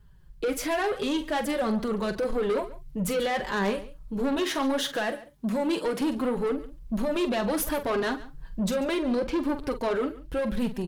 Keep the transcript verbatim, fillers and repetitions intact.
এছাড়াও এই কাজের অন্তর্গত হল জেলার আয়, ভূমি সংস্কার, ভূমি অধিগ্রহণ, ভূমি ব্যবস্থাপনা, জমির নথিভুক্তকরণ প্রভৃতি।